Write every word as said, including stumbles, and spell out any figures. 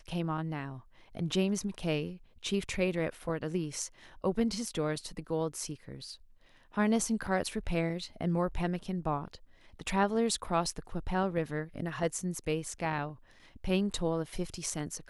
came on now, and James Mackay, chief trader at Fort Ellice, opened his doors to the gold seekers. Harness and carts repaired, and more pemmican bought, the travelers crossed the Qu'Appelle River in a Hudson's Bay scow, paying toll of fifty cents a